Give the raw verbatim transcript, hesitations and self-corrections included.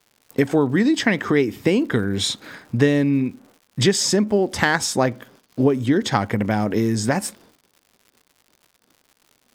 if we're really trying to create thinkers, then just simple tasks like what you're talking about is that's